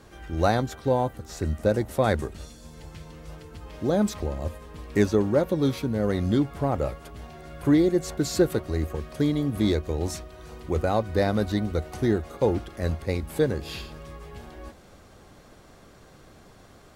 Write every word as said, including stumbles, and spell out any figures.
Lamb's cloth synthetic fiber. Lamb's cloth is a revolutionary new product created specifically for cleaning vehicles without damaging the clear coat and paint finish.